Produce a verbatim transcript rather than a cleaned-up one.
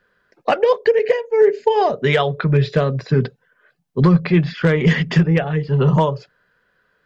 I'm not going to get very far, the alchemist answered, looking straight into the eyes of the horse.